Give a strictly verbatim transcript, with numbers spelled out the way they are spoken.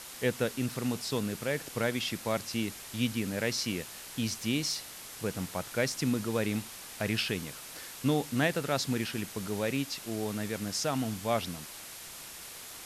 Это информационный проект правящей партии «Единая Россия». И здесь, в этом подкасте, мы говорим о решениях. Но на этот раз мы решили поговорить о, наверное, самом важном.